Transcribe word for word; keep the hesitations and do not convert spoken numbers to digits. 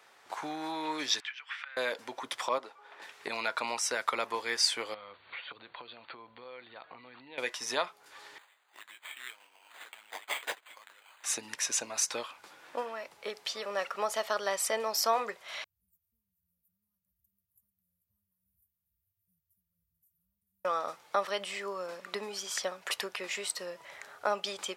Du coup, j'ai toujours fait beaucoup de prod et on a commencé à collaborer sur, euh, sur des projets un peu au bol il y a un an et demi avec Isia. Et depuis, on fait de la musique, de prod. C'est mix et c'est master. Ouais, et puis on a commencé à faire de la scène ensemble. Un, un vrai duo euh, de musiciens plutôt que juste euh, un beat et